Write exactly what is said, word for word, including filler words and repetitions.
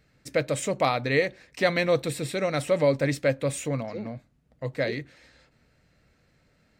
rispetto a suo padre, che ha meno testosterone a sua volta rispetto a suo nonno, ok?